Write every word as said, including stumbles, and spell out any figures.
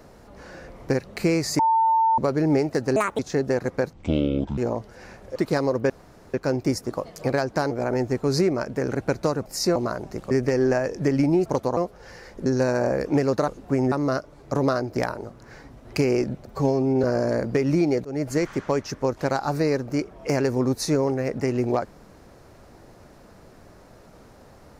perché si probabilmente dell'apice del repertorio. Ti chiamano bel cantistico, in realtà non è veramente così, ma del repertorio romantico, del, dell'inizio protoro, il melodramma, quindi dramma romantiano, che con Bellini e Donizetti poi ci porterà a Verdi e all'evoluzione del linguaggio.